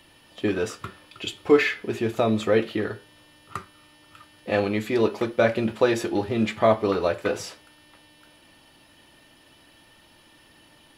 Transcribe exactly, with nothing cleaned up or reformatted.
to do this. Just push with your thumbs right here, and when you feel it click back into place, it will hinge properly like this.